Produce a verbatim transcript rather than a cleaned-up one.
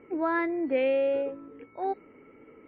One day, oh,